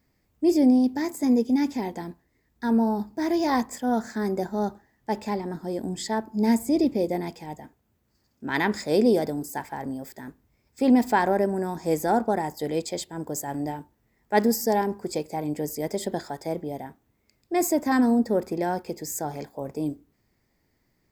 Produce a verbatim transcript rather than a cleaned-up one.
میدونی بد زندگی نکردم، اما برای عطرها، خنده ها و کلمه های اون شب نظیری پیدا نکردم. منم خیلی یاد اون سفر میافتم. فیلم فرارمون رو هزار بار از جلوی چشمم گذروندم و دوست دارم کوچکترین جزئیاتش رو به خاطر بیارم. مثل طعم اون تورتیلا که تو ساحل خوردیم.